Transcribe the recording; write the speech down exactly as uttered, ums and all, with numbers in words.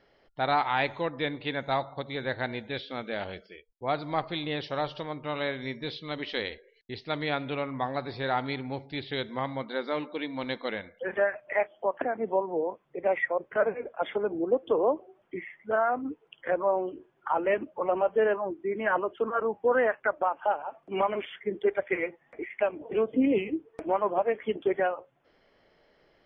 তারা আয়কর দেন কিনা তাও খতিয়ে দেখার নির্দেশনা দেওয়া হয়েছে। ওয়াজ মাহফিল নিয়ে স্বরাষ্ট্র মন্ত্রণালয়ের নির্দেশনা বিষয়ে ইসলামী আন্দোলন বাংলাদেশের আমির মুফতি সৈয়দ মোহাম্মদ রেজাউল করিম মনে করেন, এটা এক কথা আমি বলবো, এটা সরকারের আসলে মূলত ইসলাম এবং আলেম ওলামাদের এবং দিনী আলোচনার উপরে একটা বাধা। মানুষ কিন্তু এটাকে ইসলাম বিরোধী মনোভাবে কিন্তু এটা